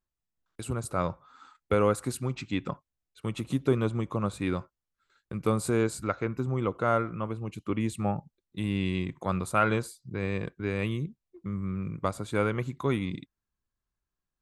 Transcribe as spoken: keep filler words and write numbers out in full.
Es un estado, pero es que es muy chiquito. Es muy chiquito y no es muy conocido. Entonces, la gente es muy local, no ves mucho turismo y cuando sales de, de ahí, mm, vas a Ciudad de México y